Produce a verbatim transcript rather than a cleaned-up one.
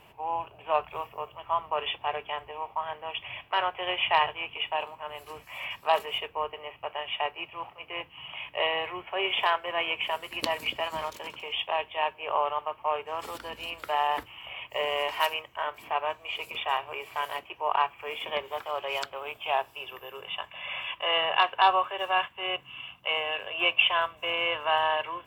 زاگرس میخوام بارش پراکنده رو خواهند داشت. مناطق شرقی کشورمون هم امروز وزش باد نسبتا شدید رخ میده. روزهای شنبه و یک شنبه دیگه در بیشتر مناطق کشور جوی آرام و پایدار رو داریم و همین هم سبب میشه که شهرهای صنعتی با افزایش غلظت آلاینده‌های جوی روبرو بشن. از اواخر وقت یک شنبه و روز